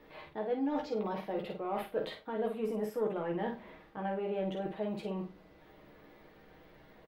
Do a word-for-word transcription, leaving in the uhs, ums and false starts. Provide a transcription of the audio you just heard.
Now they're not in my photograph, but I love using a sword liner and I really enjoy painting